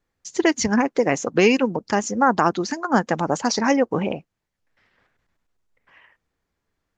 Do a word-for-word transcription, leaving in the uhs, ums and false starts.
스트레칭을 할 때가 있어. 매일은 못하지만 나도 생각날 때마다 사실 하려고 해.